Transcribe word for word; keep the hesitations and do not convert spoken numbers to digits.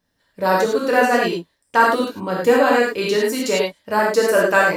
राजपुत्रा जाली तातूंत मध्य भारत एजन्सीचें राज्य चलतालें.